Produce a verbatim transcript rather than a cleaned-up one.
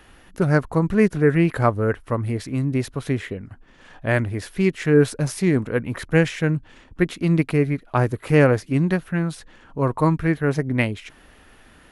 to have completely recovered from his indisposition, and his features assumed an expression which indicated either careless indifference or complete resignation.